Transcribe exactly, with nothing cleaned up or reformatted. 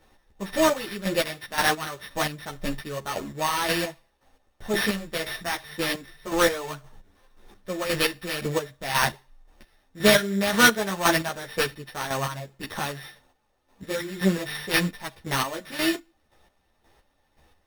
Before we even get into that, I want to explain something to you about why pushing this vaccine through the way they did was bad. They're never going to run another safety trial on it because they're using the same technology